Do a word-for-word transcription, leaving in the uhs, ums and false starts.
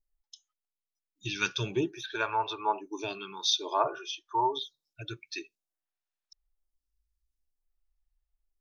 il va tomber puisque l'amendement du gouvernement sera, je suppose, adopté.